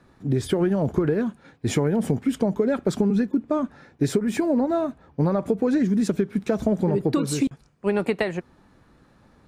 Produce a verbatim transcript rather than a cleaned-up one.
des surveillants en colère. Les surveillants sont plus qu'en colère parce qu'on ne nous écoute pas. Des solutions, on en a. On en a proposé. Je vous dis, ça fait plus de quatre ans qu'on en propose. Bruno Kettel, je...